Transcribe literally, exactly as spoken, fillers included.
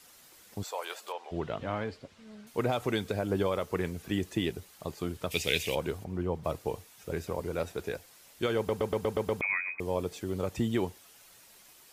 Hon sa just de orden. Ja, just det. Mm. Och det här får du inte heller göra på din fritid. Alltså utanför Sveriges Radio. Om du jobbar på Sveriges Radio eller S V T. Jag jobbade i valet tjugohundratio.